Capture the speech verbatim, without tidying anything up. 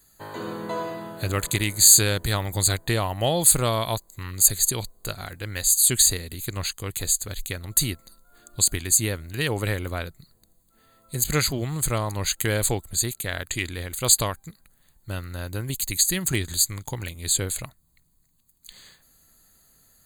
Edvard Griegs pianokonsert i A-moll fra atten sekstiåtte er det mest suksessrike norske orkesterverket gjennom tiden, og spilles jevnlig over hele verden. Inspirasjonen fra norsk folkemusikk er tydelig helt fra starten, men den viktigste innflytelsen kom lenger sørfra.